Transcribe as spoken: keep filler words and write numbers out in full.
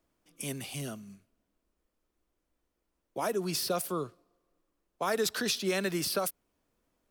in him. Why do we suffer? Why does Christianity suffer?